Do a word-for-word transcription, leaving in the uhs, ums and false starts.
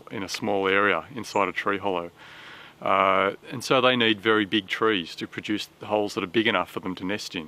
in a small area inside a tree hollow. Uh, and so they need very big trees to produce holes that are big enough for them to nest in.